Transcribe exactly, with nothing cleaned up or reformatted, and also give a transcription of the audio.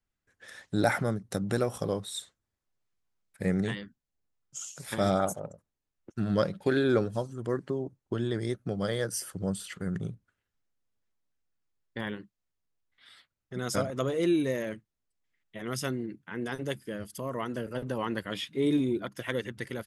اللحمة متبلة وخلاص. فاهمني؟ ايوه فاهم. فكل محافظة برضو كل بيت مميز في مصر. فاهمني؟ فعلا. انا صراحة طب ايه ال... يعني مثلا عند عندك فطار وعندك غدا وعندك عشاء، ايه ال- اكتر حاجه بتحب تاكلها